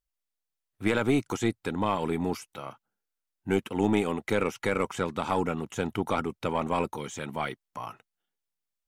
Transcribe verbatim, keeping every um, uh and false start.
Vielä viikko sitten maa oli mustaa. Nyt lumi on kerros kerrokselta haudannut sen tukahduttavan valkoiseen vaippaan.